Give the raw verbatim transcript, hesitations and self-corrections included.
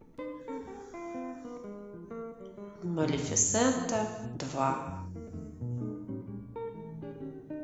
Малефисента два.